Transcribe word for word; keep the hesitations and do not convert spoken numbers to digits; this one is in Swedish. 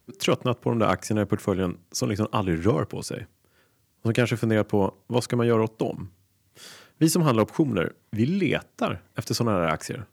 tröttnat på de där aktierna i portföljen som liksom aldrig rör på sig. Och som kanske funderar på, vad ska man göra åt dem? Vi som handlar optioner, vi letar efter sådana här aktier